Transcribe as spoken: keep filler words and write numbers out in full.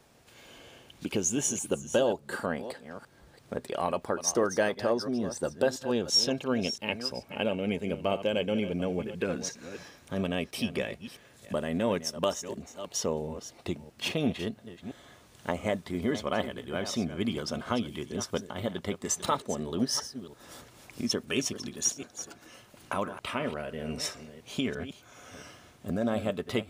because this is the bell crank that the auto parts store guy tells me is the best way of centering an axle. I don't know anything about that. I don't even know what it does. I'm an I T guy, but I know it's busted. So to change it, I had to, here's what I had to do. I've seen videos on how you do this, but I had to take this top one loose. These are basically just outer tie rod ends here. And then I had to take